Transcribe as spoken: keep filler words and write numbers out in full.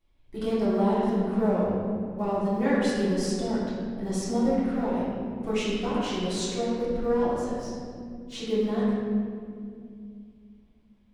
began to laugh and crow, while the nurse gave a start and a smothered cry, for she thought she was struck with paralysis. She could not